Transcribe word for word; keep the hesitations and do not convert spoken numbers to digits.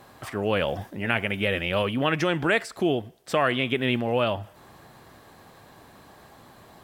off your oil, and you're not going to get any. Oh, you want to join BRICS? Cool. Sorry, you ain't getting any more oil.